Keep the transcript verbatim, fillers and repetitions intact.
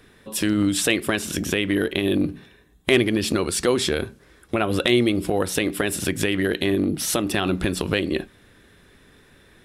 to Saint Francis Xavier in Antigonish, Nova Scotia, when I was aiming for Saint Francis Xavier in some town in Pennsylvania.